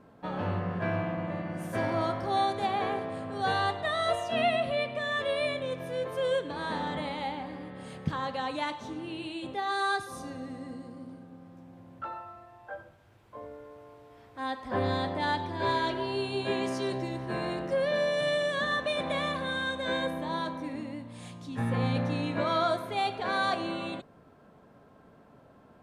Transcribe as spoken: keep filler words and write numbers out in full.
輝き出す暖かい祝福浴びて花咲く奇跡を世界に